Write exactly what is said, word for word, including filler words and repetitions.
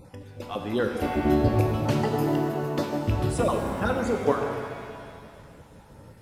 of the Earth. So, how does it work?